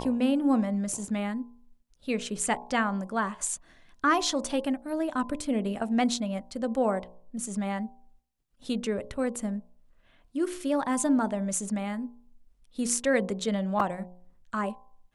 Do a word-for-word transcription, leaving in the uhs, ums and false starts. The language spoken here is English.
Humane woman, Missus Mann. Here she set down the glass. I shall take an early opportunity of mentioning it to the board, Missus Mann. He drew it towards him. You feel as a mother, Missus Mann. He stirred the gin and water. I,